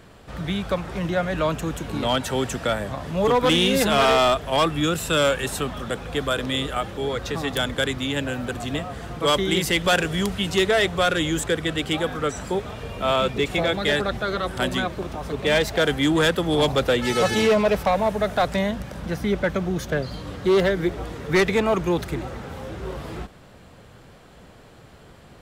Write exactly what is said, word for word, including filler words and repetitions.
भी इंडिया में लॉन्च हो चुकी है लॉन्च हो चुका है हाँ, तो प्लीज़ ऑल व्यूअर्स इस प्रोडक्ट के बारे में आपको अच्छे हाँ, से जानकारी दी है नरेंद्र जी ने, तो आप प्लीज़ एक बार रिव्यू कीजिएगा, एक बार यूज़ करके देखिएगा प्रोडक्ट को, देखिएगा क्या अगर आप हाँ जी आपको बता तो क्या इसका रिव्यू है तो वो आप बताइएगा। ये हमारे फार्मा प्रोडक्ट आते हैं, जैसे ये पेटो बूस्ट है, ये है वेट गेन और ग्रोथ के लिए।